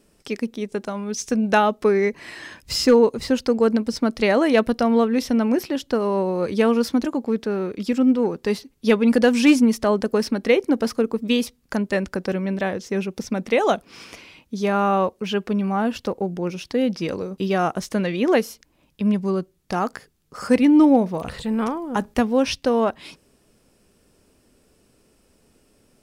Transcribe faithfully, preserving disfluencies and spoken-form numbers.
какие-то там стендапы, все, все что угодно посмотрела. Я потом ловлюсь на мысли, что я уже смотрю какую-то ерунду. То есть я бы никогда в жизни не стала такое смотреть, но поскольку весь контент, который мне нравится, я уже посмотрела, я уже понимаю, что, о боже, что я делаю? И я остановилась, и мне было так хреново. Хреново? От того, что...